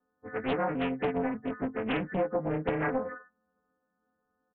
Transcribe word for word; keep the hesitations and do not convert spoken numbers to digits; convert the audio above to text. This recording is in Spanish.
Efectivamente, durante su experiencia como entrenador,